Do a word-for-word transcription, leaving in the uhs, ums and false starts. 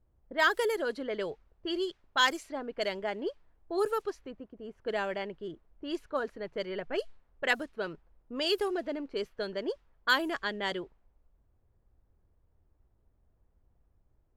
రాగల రోజులలో తిరి పారిశ్రామిక రంగాన్ని పూర్వపు స్థితికి తీసుకురావడానికి తీసుకోవలసిన చర్యలపై ప్రభుత్వం మేధోమథనం చేస్తోందని ఆయన అన్నారు.